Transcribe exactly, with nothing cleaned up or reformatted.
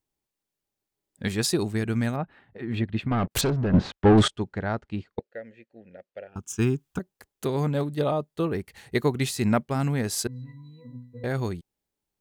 Že si uvědomila, že když má přes den spoustu krátkých okamžiků na práci, tak toho neudělá tolik, jako když si naplánuje sezení, u kterého